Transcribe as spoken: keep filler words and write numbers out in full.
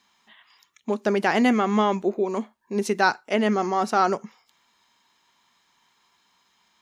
Mutta mitä enemmän mä oon puhunut, niin sitä enemmän mä oon saanut